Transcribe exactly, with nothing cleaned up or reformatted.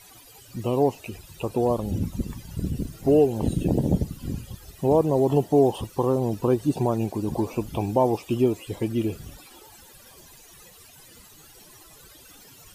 дорожки тротуарные полностью. Ладно, в одну полосу пройтись маленькую такую, чтобы там бабушки, дедушки ходили.